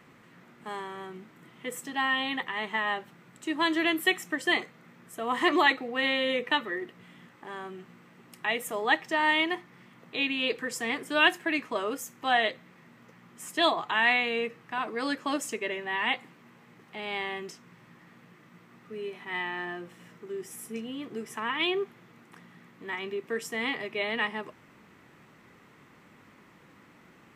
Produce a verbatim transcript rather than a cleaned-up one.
Um, histidine, I have two hundred six percent, so I'm like way covered. Um, isolectine, eighty-eight percent, so that's pretty close, but still, I got really close to getting that. And we have leucine, leucine, ninety percent. Again, I have